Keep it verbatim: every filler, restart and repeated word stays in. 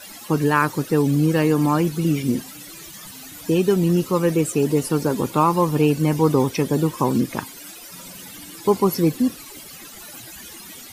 Pod lakote umirajo moji bližnji. Te Dominikove besede so zagotovo vredne bodočega duhovnika. Po posvetitvi